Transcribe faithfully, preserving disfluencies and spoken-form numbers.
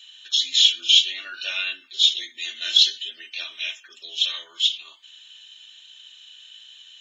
It's Eastern Standard Time. Just leave me a message anytime after those hours, and I'll